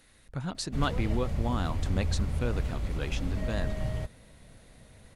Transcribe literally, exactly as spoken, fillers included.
Perhaps it might be worthwhile to make some further calculations in bed.